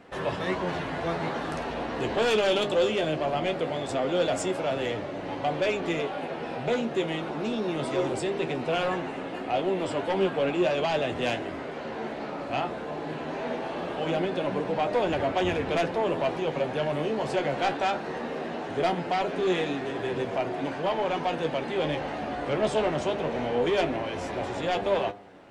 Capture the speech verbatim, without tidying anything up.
Después de lo del otro día en el Parlamento, cuando se habló de las cifras de van veinte, veinte niños y adolescentes que entraron a algún nosocomio por herida de bala este año. ¿Ah? Obviamente nos preocupa a todos, en la campaña electoral todos los partidos planteamos lo mismo, o sea que acá está gran parte del, del, del partido, nos jugamos gran parte del partido en esto, pero no solo nosotros como gobierno, es la sociedad toda.